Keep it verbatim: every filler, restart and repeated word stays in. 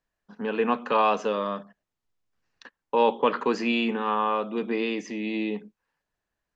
mi alleno a casa, ho qualcosina, due pesi,